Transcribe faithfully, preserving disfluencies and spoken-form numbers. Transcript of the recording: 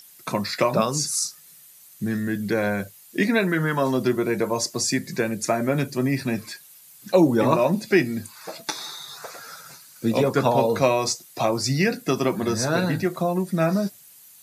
Konstanz. Konstanz. Wir müssen, äh, irgendwann müssen wir mal noch darüber reden, was passiert in diesen zwei Monaten, wo ich nicht oh, ja. im Land bin. Videocall. Ob der Podcast pausiert oder ob wir das ja. per Videocall aufnehmen.